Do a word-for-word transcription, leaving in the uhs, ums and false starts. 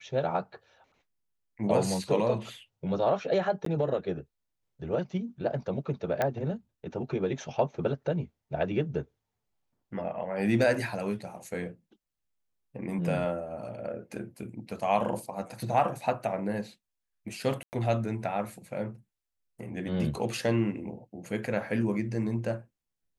في شارعك او بس منطقتك، خلاص. وما تعرفش اي حد تاني بره كده. دلوقتي لا، انت ممكن تبقى قاعد هنا، انت ممكن يبقى ليك صحاب في بلد تانية، ده عادي جدا. ما ما هي دي بقى، دي حلاوتها حرفيا. ان انت امم. ت- ت- تتعرف، حتى تتعرف حتى على الناس، مش شرط تكون حد انت عارفه، فاهم؟ يعني ده بيديك امم. اوبشن وفكرة حلوة جدا ان انت